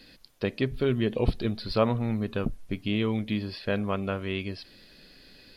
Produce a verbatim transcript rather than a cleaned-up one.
Der Gipfel wird oft im Zusammenhang mit der Begehung dieses Fernwanderweges